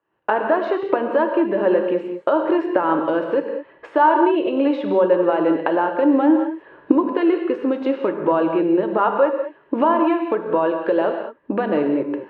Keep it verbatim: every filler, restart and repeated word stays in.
اردہ شیتھ پنژاہ کہِ دہلہِ کِس ٲخرس تام ٲسٕکھ سارنٕے انگلش بولن والٮ۪ن علاقن منٛز مختلف قٕسمٕچہِ فٹ بال گِنٛدنہٕ باپتھ واریاہ فٹ بال کلب بنٲومٕتۍ۔